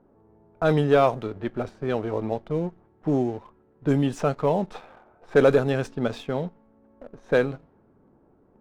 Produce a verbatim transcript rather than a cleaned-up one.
un milliard de déplacés environnementaux pour deux mille cinquante. C'est la dernière estimation, celle